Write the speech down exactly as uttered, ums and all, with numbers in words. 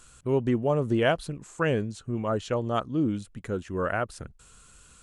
There will be one of the absent friends whom I shall not lose because you are absent.